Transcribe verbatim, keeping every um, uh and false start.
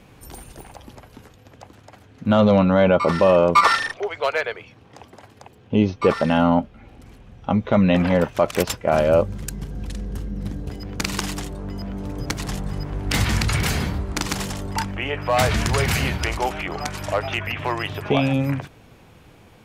Another one right up above. Moving on enemy. He's dipping out. I'm coming in here to fuck this guy up. Be advised, U A V is bingo fuel. R T B for resupply. Ping.